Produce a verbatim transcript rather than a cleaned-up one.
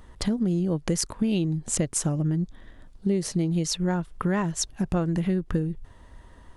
"Tell me of this queen," said Solomon, loosening his rough grasp upon the hoopoe.